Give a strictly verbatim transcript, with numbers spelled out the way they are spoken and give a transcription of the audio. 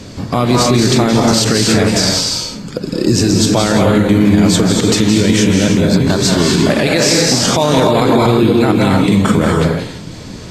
Obviously, your time with the Stray Cats is inspiring what you're doing now, sort of the continuation of that music. Absolutely. I, I guess calling it rockabilly would not be incorrect.